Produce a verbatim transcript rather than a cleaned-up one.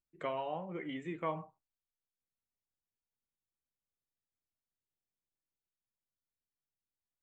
Có gợi ý gì không?